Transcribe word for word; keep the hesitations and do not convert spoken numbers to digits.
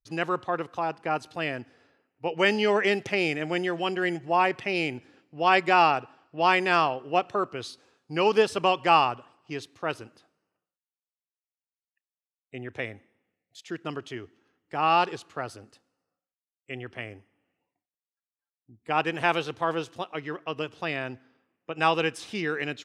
It's never a part of God's plan. But when you're in pain and when you're wondering why pain, why God, why now, what purpose, know this about God. He is present in your pain. It's truth number two. God is present in your pain. God didn't have it as a part of, his pl- of the plan, but now that it's here and it's